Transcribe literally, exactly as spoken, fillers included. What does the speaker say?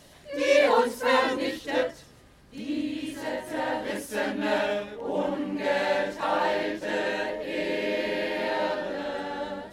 die uns vernichtet, diese zerrissene, ungeteilte Erde.